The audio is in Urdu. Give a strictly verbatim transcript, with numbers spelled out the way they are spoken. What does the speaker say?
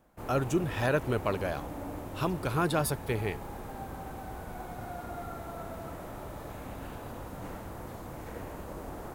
ارجن حیرت میں پڑ گیا۔ ہم کہاں جا سکتے ہیں؟